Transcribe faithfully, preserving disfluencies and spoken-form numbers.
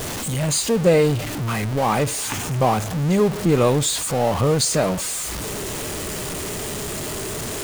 Yesterday, my wife bought new pillows for herself.